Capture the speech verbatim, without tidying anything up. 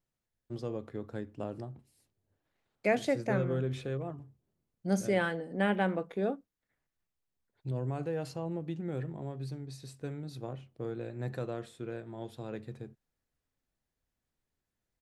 bakıyor kayıtlardan. Sizde Gerçekten de mi? böyle bir şey var mı? Nasıl Evet. yani? Nereden bakıyor? Normalde yasal mı bilmiyorum ama bizim bir sistemimiz var. Böyle ne kadar süre mouse'u hareket